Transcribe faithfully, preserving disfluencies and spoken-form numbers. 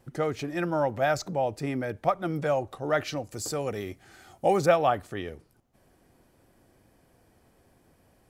Coach an intramural basketball team at Putnamville Correctional Facility. What was that like for you?